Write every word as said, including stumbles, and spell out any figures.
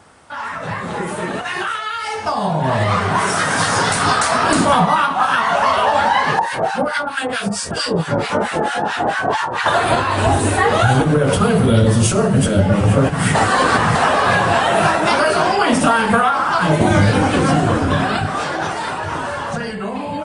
Idol. I think we have time for that. It's a shark attack. There's always time for eyes.